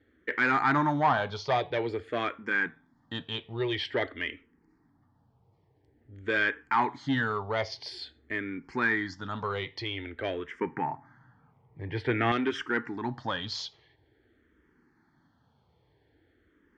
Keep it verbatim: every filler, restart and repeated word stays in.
I, I don't know why. I just thought that was a thought that it, it really struck me. That out here rests and plays the number eight team in college football. In just a nondescript little place.